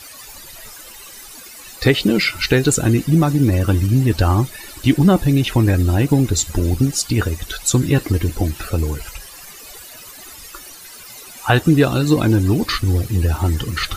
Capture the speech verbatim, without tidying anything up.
Technisch stellt es eine imaginäre Linie dar, die unabhängig von der Neigung des Bodens direkt zum Erdmittelpunkt verläuft. Halten wir also eine Lotschnur in der Hand und